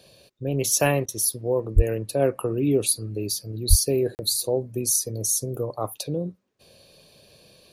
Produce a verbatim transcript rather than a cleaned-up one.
Many scientists work their entire careers on this, and you say you have solved this in a single afternoon?